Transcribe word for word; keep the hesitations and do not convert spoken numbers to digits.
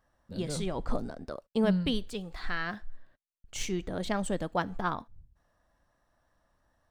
也是有可能的，因为毕竟他取得香水的管道